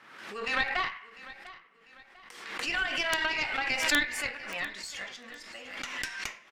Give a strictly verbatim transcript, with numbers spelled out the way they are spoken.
We'll be right back. We'll be right back. We'll be right back. You know, I get on like I, like I start to say, look at me, I'm just stretching this baby.